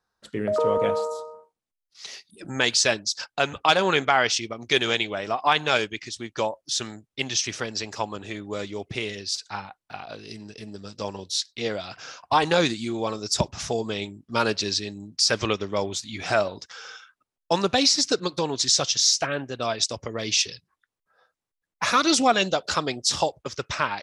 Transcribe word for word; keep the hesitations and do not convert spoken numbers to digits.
experience to our guests. It makes sense. Um, I don't want to embarrass you, but I'm going to anyway. Like I know because we've got some industry friends in common who were your peers at, uh, in in the McDonald's era. I know that you were one of the top performing managers in several of the roles that you held. On the basis that McDonald's is such a standardized operation, how does one end up coming top of the pack